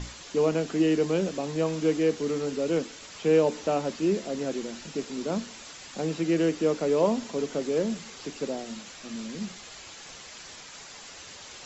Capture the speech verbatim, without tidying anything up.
여호와는 그의 이름을 망령되게 부르는 자를 죄 없다 하지 아니하리라. 함께했습니다. 안식일을 기억하여 거룩하게 지키라. 아멘.